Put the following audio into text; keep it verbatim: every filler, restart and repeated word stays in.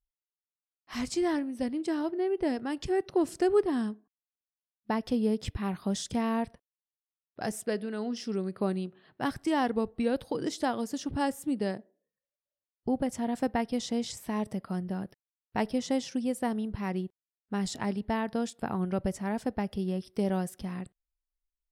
هرچی در میزنیم جواب نمیده. من که بهت گفته بودم. بک یک پرخاش کرد. بس بدون اون شروع میکنیم. وقتی ارباب بیاد خودش تقاصشو پس میده. او به طرف بک شش سر تکان داد. بک شش روی زمین پرید. مشعلی برداشت و آن را به طرف بک یک دراز کرد.